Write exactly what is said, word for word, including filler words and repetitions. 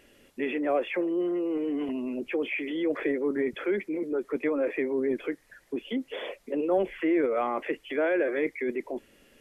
les générations qui ont suivi ont fait évoluer le truc. Nous, de notre côté, on a fait évoluer le truc aussi. Maintenant, c'est un festival avec des concerts